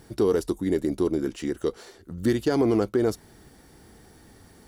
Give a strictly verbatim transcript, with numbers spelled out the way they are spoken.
Resto qui nei dintorni del circo. Vi richiamo non appena...